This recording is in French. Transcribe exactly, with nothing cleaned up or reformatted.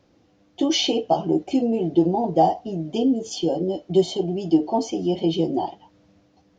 Touché par le cumul de mandats, il démissionne de celui de conseiller régional.